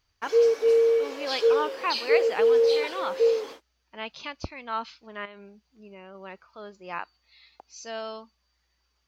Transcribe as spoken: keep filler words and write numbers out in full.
It will be like, oh crap, where is it? I want to turn it off. And I can't turn it off when I'm, you know, when I close the app. So